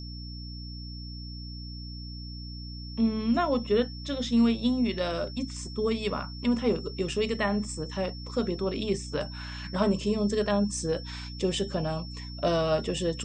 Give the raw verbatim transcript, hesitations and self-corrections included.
嗯，那我觉得这个是因为英语的一词多义吧，因为它有个有时候一个单词它有特别多的意思，然后你可以用这个单词，就是可能呃就是。